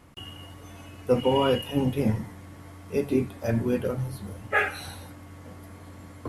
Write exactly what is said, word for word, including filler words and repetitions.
The boy thanked him, ate it and went on his way.